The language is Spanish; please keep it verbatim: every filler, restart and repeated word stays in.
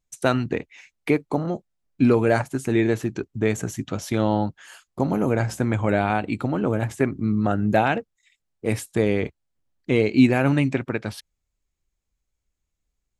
bastante. ¿Qué, cómo lograste salir de, situ- de esa situación? ¿Cómo lograste mejorar? ¿Y cómo lograste mandar este, eh, y dar una interpretación